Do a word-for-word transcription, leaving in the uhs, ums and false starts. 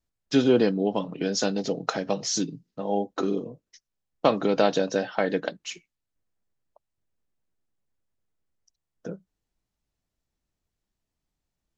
就是有点模仿圆山那种开放式，然后歌放歌大家在嗨的感觉。对，